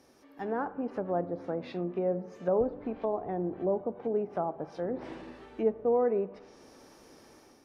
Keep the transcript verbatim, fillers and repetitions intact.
And that piece of legislation gives those people and local police officers the authority to